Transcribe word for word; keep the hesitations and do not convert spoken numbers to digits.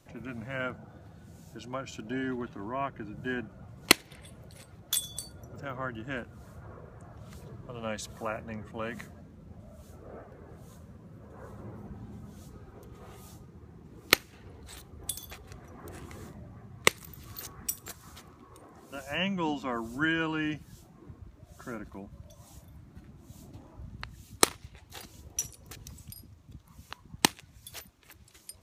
It didn't have as much to do with the rock as it did with how hard you hit. What a nice flattening flake. The angles are really critical.